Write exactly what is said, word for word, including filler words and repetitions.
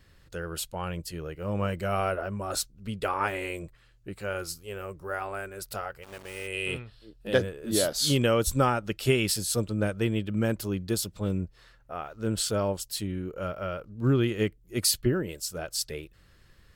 they're responding to, like, oh my God, I must be dying because, you know, Grelin is talking to me. Mm. And that, it's, yes. You know, it's not the case. It's something that they need to mentally discipline uh, themselves to uh, uh, really e- experience that state.